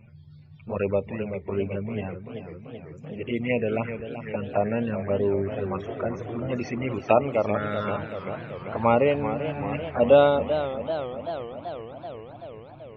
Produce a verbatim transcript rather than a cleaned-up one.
Moribatun poligamian. Jadi ini adalah tantangan yang baru saya masukkan. Sebelumnya di sini hutan karena kemarin ada